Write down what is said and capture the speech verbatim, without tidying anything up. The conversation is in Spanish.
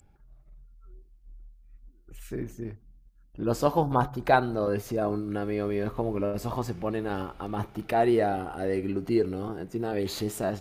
Sí, sí. Los ojos masticando, decía un amigo mío. Es como que los ojos se ponen a, a masticar y a, a deglutir, ¿no? Tiene una belleza